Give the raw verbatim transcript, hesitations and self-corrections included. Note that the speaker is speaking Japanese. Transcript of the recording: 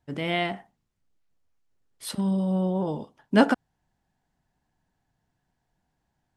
で、そう。だから